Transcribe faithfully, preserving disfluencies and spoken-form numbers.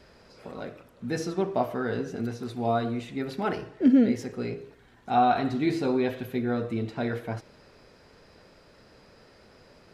For like, this is what buffer is, and this is why you should give us money, mm-hmm. basically. Uh, and to do so, we have to figure out the entire festival.